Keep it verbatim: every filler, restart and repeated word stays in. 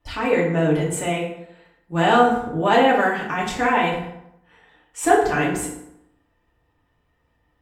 tired mode and say, well, whatever, I tried. Sometimes